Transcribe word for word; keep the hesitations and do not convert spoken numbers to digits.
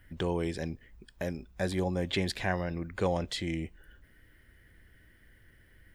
doorways, and and as you all know, James Cameron would go on to